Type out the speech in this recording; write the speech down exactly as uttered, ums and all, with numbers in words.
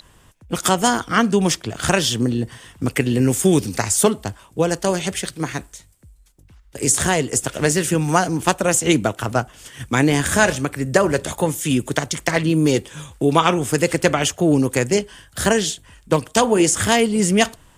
القضاء عنده مشكله، خرج من النفوذ نتاع السلطه ولا توا يحبش يخدم حد. إسخاء الاستقلال مازال في فترة صعيبة. القضاء معناها خارج مكن الدولة تحكم فيك وتعطيك تعليمات ومعروف هذاك تبع شكون وكذا، خرج دونك توا إسخاء لازم يقضي